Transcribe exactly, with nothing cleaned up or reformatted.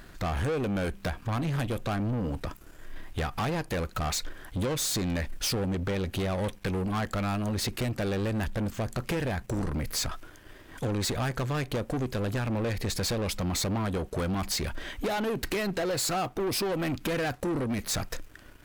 tai hölmöyttä, vaan ihan jotain muuta. Ja ajatelkaas, jos sinne Suomi-Belgia-otteluun aikanaan olisi kentälle lennähtänyt vaikka Keräkurmitsa. Olisi aika vaikea kuvitella Jarmo Lehtistä selostamassa maajoukkuematsia. Ja nyt kentälle saapuu Suomen Keräkurmitsat.